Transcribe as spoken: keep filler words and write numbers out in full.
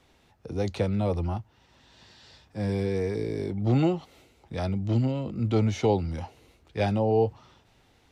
da kendi adıma ee, bunu yani bunun dönüşü olmuyor. Yani o